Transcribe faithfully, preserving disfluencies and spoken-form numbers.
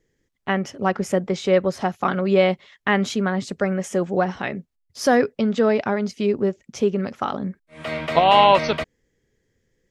And like we said, this year was her final year, and she managed to bring the silverware home. So enjoy our interview with Tegan McFarlane. Oh, so-